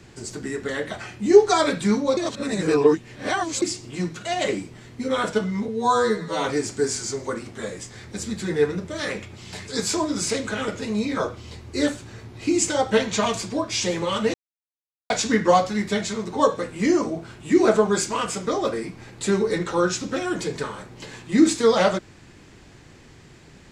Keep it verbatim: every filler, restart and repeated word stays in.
to be a bad guy. You got to do what you pay. You don't have to worry about his business and what he pays. It's between him and the bank. It's sort of the same kind of thing here. If he's not paying child support, shame on him. That should be brought to the attention of the court. But you, you have a responsibility to encourage the parenting time. You still have a